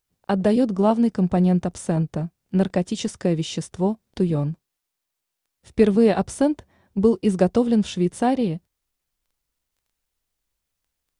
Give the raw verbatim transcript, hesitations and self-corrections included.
Отдает главный компонент абсента – наркотическое вещество туйон. Впервые абсент был изготовлен в Швейцарии